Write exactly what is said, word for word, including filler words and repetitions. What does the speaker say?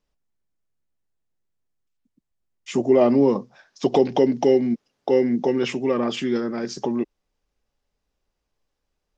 Chocolat noir. C'est comme, comme, comme, comme, comme les chocolats naturels, c'est comme le